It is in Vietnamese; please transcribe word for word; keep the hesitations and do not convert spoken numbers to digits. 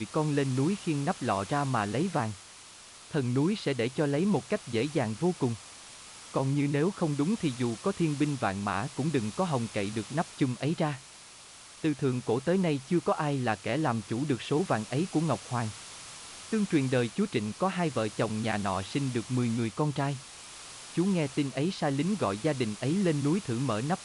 con lên núi khiêng nắp lọ ra mà lấy vàng. Thần núi sẽ để cho lấy một cách dễ dàng vô cùng. Còn như nếu không đúng thì dù có thiên binh vạn mã cũng đừng có hòng cậy được nắp chum ấy ra. Từ thượng cổ tới nay chưa có ai là kẻ làm chủ được số vàng ấy của Ngọc Hoàng. Tương truyền đời chúa Trịnh có hai vợ chồng nhà nọ sinh được mười người con trai. Chú nghe tin ấy sai lính gọi gia đình ấy lên núi thử mở nắp